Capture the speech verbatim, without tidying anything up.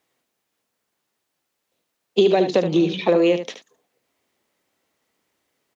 إيه بقى اللي بتاخديه في الحلويات؟